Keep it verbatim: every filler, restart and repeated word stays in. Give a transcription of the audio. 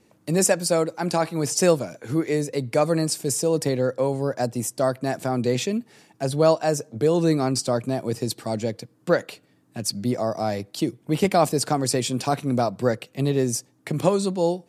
In this episode, I'm talking with Silva, who is a governance facilitator over at the StarkNet Foundation, as well as building on StarkNet with his project Briq. That's B R I Q. We kick off this conversation talking about Briq, and it is composable